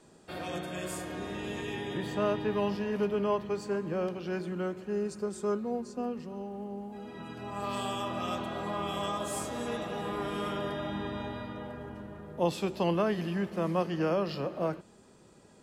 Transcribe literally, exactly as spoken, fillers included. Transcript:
Du Saint Évangile de notre Seigneur Jésus le Christ selon saint Jean. En ce temps-là, il y eut un mariage à